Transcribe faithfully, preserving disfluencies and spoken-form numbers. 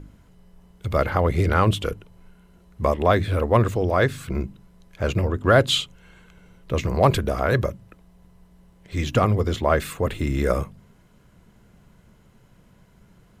about how he announced it, about life. He's had a wonderful life and has no regrets, doesn't want to die, but he's done with his life what he uh,